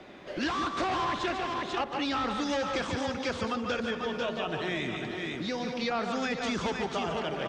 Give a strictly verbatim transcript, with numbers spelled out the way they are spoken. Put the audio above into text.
लाखों आशिक अपनी आरजुओं के खून के समंदर में मुंतजम हैं। ये उनकी आरजुएं चीखो पुकार कर रही हैं।